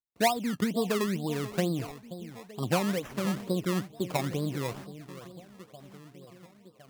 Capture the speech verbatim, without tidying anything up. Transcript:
Why do people believe weird things? And when does things thinking become dangerous?